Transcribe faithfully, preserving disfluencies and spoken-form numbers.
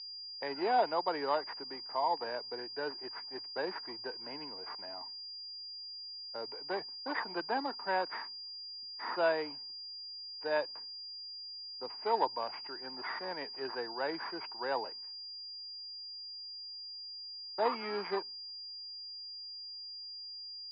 And yeah, nobody likes to be called that, but it does. It's it's basically meaningless now. Uh, they, listen, the Democrats say that the filibuster in the Senate is a racist relic. They use it